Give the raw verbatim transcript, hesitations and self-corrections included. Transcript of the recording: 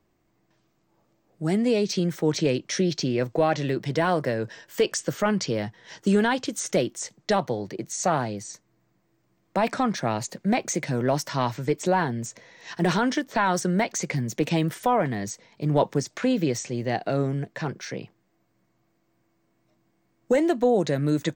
When the eighteen forty-eight Treaty of Guadalupe Hidalgo fixed the frontier, the United States doubled its size. By contrast, Mexico lost half of its lands, and one hundred thousand Mexicans became foreigners in what was previously their own country. When the border moved